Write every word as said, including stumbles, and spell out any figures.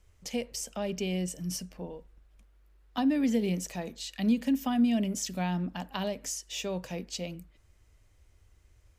tips, ideas and support. I'm a resilience coach and you can find me on Instagram at Alex Shaw Coaching.